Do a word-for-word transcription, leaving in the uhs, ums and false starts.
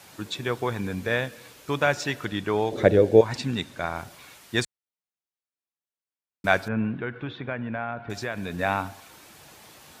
치려고 했는데 또다시 그리로 가려고 하십니까? 예수 낮은 열두 시간이나 되지 않느냐?